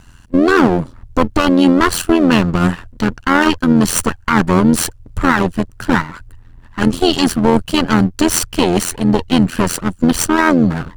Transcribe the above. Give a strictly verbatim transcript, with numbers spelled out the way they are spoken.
No, but then you must remember that I am Mister Adams' private clerk, and he is working on this case in the interest of Miss Longman.